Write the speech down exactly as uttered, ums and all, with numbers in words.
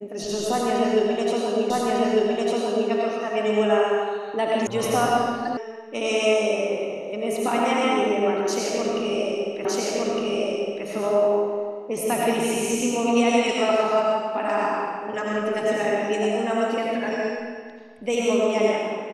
Entre esos años, de dos mil ocho a dos mil catorce, también hubo la, la crisis. Yo estaba eh, en España y me marché porque, marché porque empezó esta crisis inmobiliaria. Yo trabajaba para una multinacional, una multinacional de inmobiliaria.